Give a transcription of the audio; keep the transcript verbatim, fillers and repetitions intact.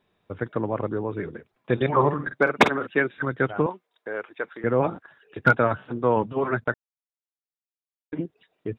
efecto lo más rápido posible. Tenemos un experto en emergencia, ¿no es cierto? Eh, Richard Figueroa, que está trabajando duro en esta y